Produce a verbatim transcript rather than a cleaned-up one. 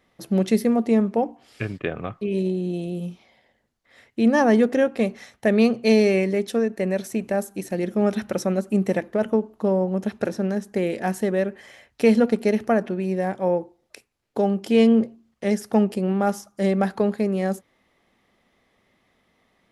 muchísimo tiempo entiendo. y, y nada, yo creo que también eh, el hecho de tener citas y salir con otras personas, interactuar con, con otras personas te hace ver qué es lo que quieres para tu vida o qué- con quién es con quien más, eh, más congenias